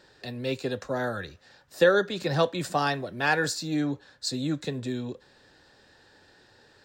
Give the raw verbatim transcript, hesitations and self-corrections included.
and make it a priority. Therapy can help you find what matters to you so you can do